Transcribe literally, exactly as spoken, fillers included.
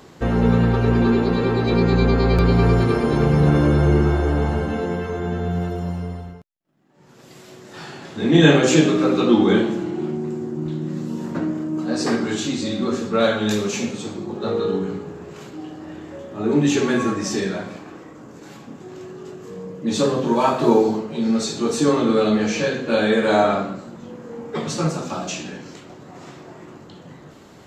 Nel millenovecentottantadue, a essere precisi il due febbraio millenovecentottantadue, alle undici e mezza di sera, mi sono trovato in una situazione dove la mia scelta era abbastanza facile.